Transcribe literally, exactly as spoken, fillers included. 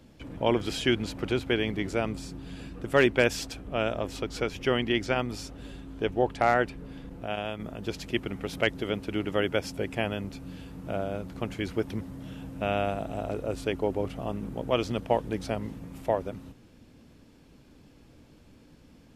All of the students participating in the exams, the very best uh, of success during the exams. They've worked hard, um, and just to keep it in perspective and to do the very best they can, and uh, the country is with them uh, as they go about on what is an important exam for them.